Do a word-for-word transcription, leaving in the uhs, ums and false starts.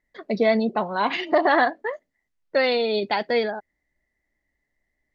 我觉得你懂了。对，答对了。